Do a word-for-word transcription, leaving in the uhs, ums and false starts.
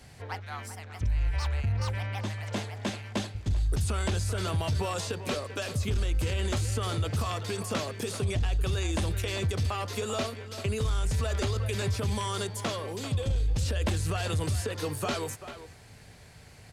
Return to sender, my bar ship ya. Back to your maker and his son, the carpenter. Piss on your accolades, don't care if you're popular. Any lines flat, they looking at your monitor. Check his vitals, I'm sick of viral.